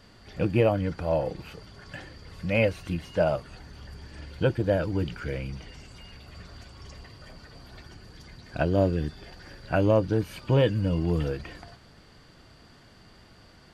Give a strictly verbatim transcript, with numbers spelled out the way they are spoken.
It'll get on your paws. Nasty stuff. Look at that wood crane. I love it. I love the splitting the wood.